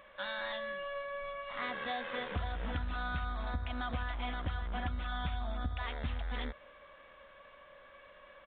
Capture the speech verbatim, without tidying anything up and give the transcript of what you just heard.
Um, I just just up in the mall, in my white and I'm out for the mall. Like you couldn't